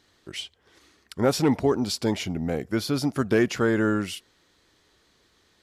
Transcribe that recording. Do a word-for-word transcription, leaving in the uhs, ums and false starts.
And that's an important distinction to make. This isn't for day traders,